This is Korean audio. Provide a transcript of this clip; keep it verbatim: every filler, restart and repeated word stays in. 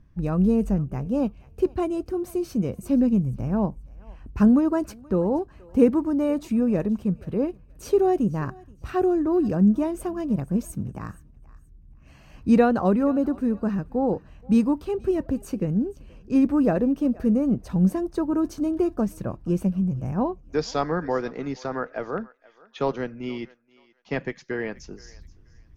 명예의 전당의 티파니 톰슨 씨는 설명했는데요. 박물관 측도 대부분의 주요 여름 캠프를 칠월이나 팔월로 연기한 상황이라고 했습니다. 이런 어려움에도 불구하고 미국 캠프협회 측은 일부 여름 캠프는 정상적으로 진행될 것으로 예상했는데요. This summer, more than any summer ever, children need camp experiences.